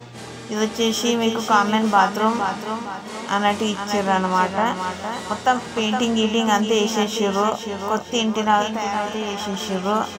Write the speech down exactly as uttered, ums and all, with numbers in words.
ఇది వచ్చేసి మీకు కామన్ బాత్రూమ్ అన్నట్టు ఇచ్చారు అనమాట. మొత్తం పెయింటింగ్ గీటింగ్ అంతా వేసేసారు, కొత్త ఇంటిని అయితే వేసేసారు.